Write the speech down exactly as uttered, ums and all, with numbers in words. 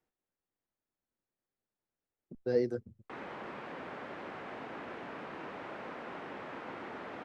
ده ايه ده؟